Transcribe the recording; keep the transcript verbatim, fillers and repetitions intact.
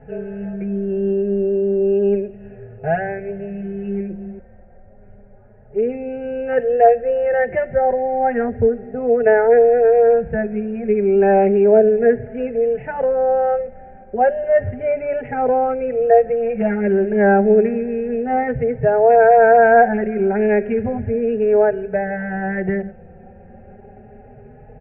آمين آمين إن الذين كفروا ويصدون عن سبيل الله والمسجد الحرام والمسجد الحرام الذي جعلناه للناس سواء العاكف فيه والباد